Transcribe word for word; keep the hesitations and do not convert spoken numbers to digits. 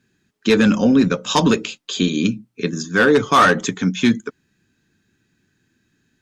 Given only the public key, it is very hard to compute the